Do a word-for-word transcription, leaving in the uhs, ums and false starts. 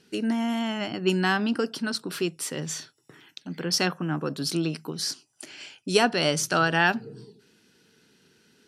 Είναι δυνάμει κοκκινοσκουφίτσες. Να προσέχουν από τους λύκους. Για πες τώρα.